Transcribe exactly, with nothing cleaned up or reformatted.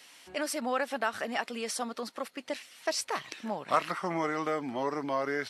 En ons sê môre vandag in die ateljee saam met ons prof Pieter Verster. Môre. Hartlik môre Hilda, môre Marius.